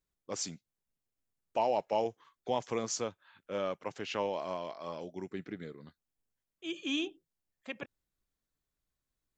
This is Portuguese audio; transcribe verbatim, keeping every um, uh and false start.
assim, pau a pau com a França uh, para fechar o, a, a, o grupo em primeiro, né? E, e